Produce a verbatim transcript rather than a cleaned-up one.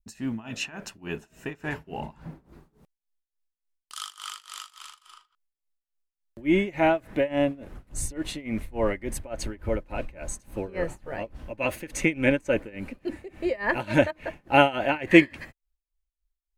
to my chat with Feifei Hua. We have been searching for a good spot to record a podcast for yes, right. uh, about fifteen minutes, I think. yeah. uh, uh, I think